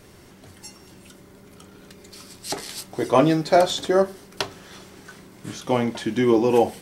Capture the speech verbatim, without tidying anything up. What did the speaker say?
Quick onion test here. I'm just going to do a little